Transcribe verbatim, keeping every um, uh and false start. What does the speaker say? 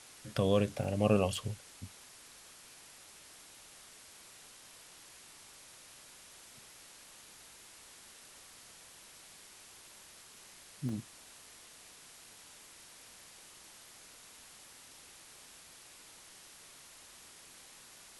اتطورت على مر العصور. مم.